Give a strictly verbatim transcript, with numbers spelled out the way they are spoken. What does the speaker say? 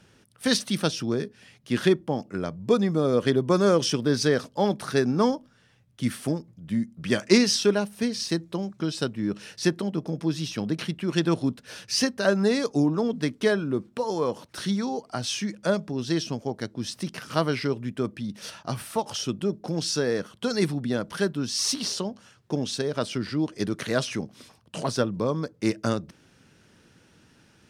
Festif à souhait, qui répand la bonne humeur et le bonheur sur des airs entraînants qui font du bien. Et cela fait sept ans que ça dure. Sept ans de composition, d'écriture et de route. Sept années au long desquelles le Power Trio a su imposer son rock acoustique ravageur d'utopie. À force de concerts, tenez-vous bien, près de six cents concerts à ce jour et de création. Trois albums et un...